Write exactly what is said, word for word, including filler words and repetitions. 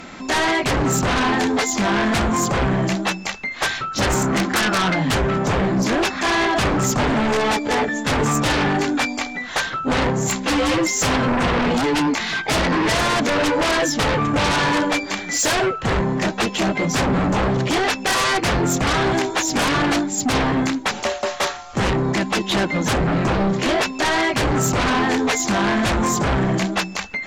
Dragon smile, smile, smile. Just think of all the happy times we'll have and smile, that's the style. What's the use of worrying? It never was worthwhile. So pack up your troubles and a wolf get back and smile, smile, smile. Pack up your troubles and a wolf get back and smile, smile, smile.